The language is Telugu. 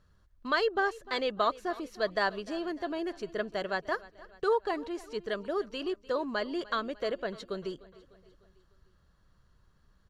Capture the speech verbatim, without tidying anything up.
మై బాస్ అనే బాక్సాఫీస్ వద్ద విజయవంతమైన చిత్రం తర్వాత టూ కంట్రీస్ చిత్రంలో దిలీప్తో మళ్లీ ఆమె తెర పంచుకుంది.